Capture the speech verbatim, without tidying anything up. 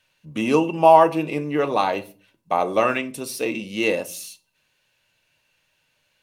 Build margin in your life by learning to say yes